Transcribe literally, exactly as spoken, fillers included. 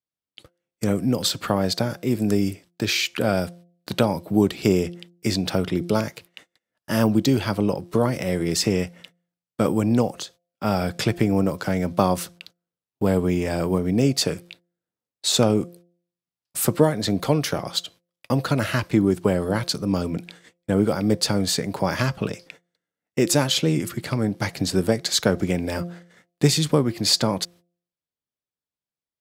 you know, not surprised at. Even the the, sh uh, the dark wood here isn't totally black, and we do have a lot of bright areas here, but we're not uh, clipping, we're not going above where we uh, where we need to. So for brightness and contrast, I'm kind of happy with where we're at at the moment. You know, we've got our midtones sitting quite happily. It's actually, if we come in back into the vector scope again now, this is where we can start